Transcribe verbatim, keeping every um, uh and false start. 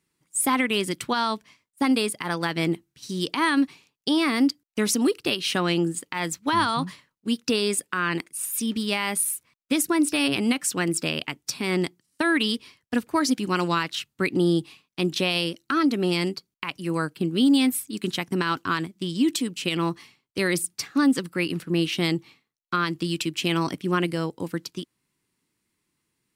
Saturdays at twelve, Sundays at eleven p.m., and there's some weekday showings as well. Mm-hmm. Weekdays on C B S this Wednesday and next Wednesday at ten thirty. But of course, if you want to watch Brittany and Jay on demand at your convenience, you can check them out on the YouTube channel. There is tons of great information on the YouTube channel. If you want to go over to the